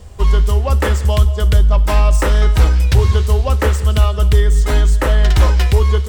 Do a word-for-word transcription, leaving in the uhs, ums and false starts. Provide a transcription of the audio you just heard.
Put it to a test, but you better pass it. Put it to a test, man, I got disrespect. Put it